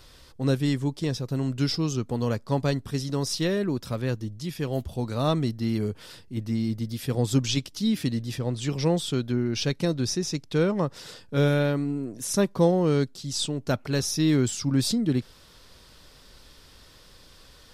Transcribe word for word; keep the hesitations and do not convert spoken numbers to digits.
On avait évoqué un certain nombre de choses pendant la campagne présidentielle au travers des différents programmes et des, euh, et des, des différents objectifs et des différentes urgences de chacun de ces secteurs. Euh, cinq ans euh, qui sont à placer euh, sous le signe de l'économie.